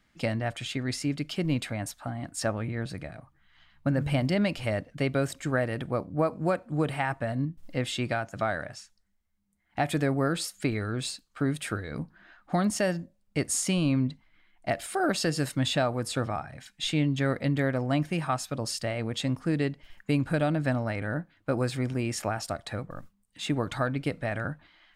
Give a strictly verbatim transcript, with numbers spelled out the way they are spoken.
weekend after she received a kidney transplant several years ago. When the pandemic hit, they both dreaded what, what, what would happen if she got the virus. After their worst fears proved true, Horn said it seemed at first as if Michelle would survive. She endure, endured a lengthy hospital stay, which included being put on a ventilator, but was released last October. She worked hard to get better,